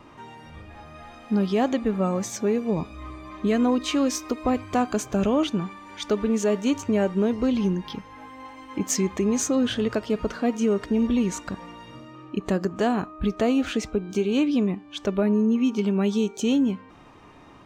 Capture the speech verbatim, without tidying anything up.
Но я добивалась своего. Я научилась ступать так осторожно, чтобы не задеть ни одной былинки. И цветы не слышали, как я подходила к ним близко. И тогда, притаившись под деревьями, чтобы они не видели моей тени,